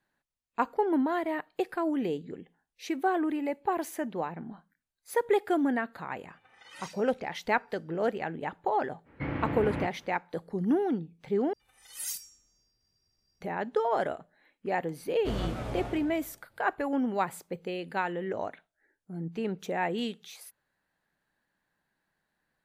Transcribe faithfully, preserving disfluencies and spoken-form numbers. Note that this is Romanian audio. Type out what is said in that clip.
Acum marea e ca uleiul și valurile par să doarmă. Să plecăm în Acaia. Acolo te așteaptă gloria lui Apollo. Acolo te așteaptă cununi, triumf. Te adoră, iar zeii te primesc ca pe un oaspete egal lor, în timp ce aici